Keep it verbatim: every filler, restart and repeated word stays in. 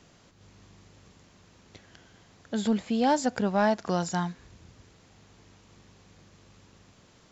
зульфия закрывает глаза